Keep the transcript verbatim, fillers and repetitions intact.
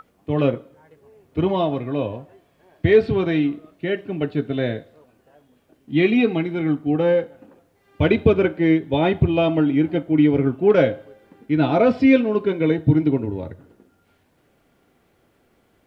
தோழர் திருமாவர்களோ பேசுவதை கேட்கும் பட்சத்தில் எளிய மனிதர்கள் கூட, படிப்பதற்கு வாய்ப்பில்லாமல் இருக்கக்கூடியவர்கள் கூட இந்த அரசியல் நுணுக்கங்களை புரிந்து கொண்டு விடுவார்கள்.